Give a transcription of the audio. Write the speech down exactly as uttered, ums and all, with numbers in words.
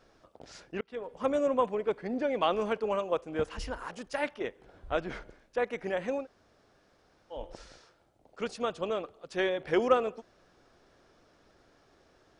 이렇게 화면으로만 보니까 굉장히 많은 활동을 한 것 같은데요. 사실은 아주 짧게, 아주 짧게 그냥 행운. 어, 그렇지만 저는 제 배우라는 꿈